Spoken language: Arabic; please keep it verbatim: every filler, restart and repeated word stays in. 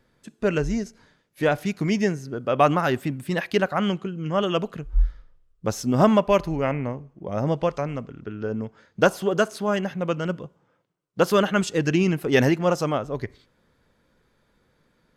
سوبر لذيذ. في في كوميديانز بعد معي في فيني احكي لك عنهم كل من هلا لبكره، بس انه اهم بارت هو عنا واهم بارت عنا بال انه ذاتس ذاتس واي نحن بدنا نبقى ذاتس واي نحن مش قادرين. يعني هذيك مره سمعت اوكي